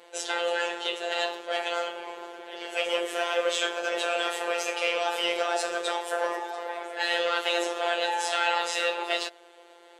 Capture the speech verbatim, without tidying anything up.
Starlight, keep the head, bring it on. You think you're fair, we're stripping them to enough for ways to keep off you guys on the top floor. And one thing is important at the start, I see the picture.